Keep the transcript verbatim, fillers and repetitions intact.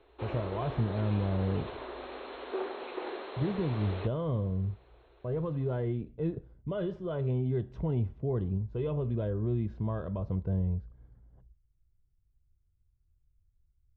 I started watching it and I'm like, these niggas is dumb. Like, y'all supposed to be like, it, mind this is like in year twenty forty, so y'all supposed to be like really smart about some things.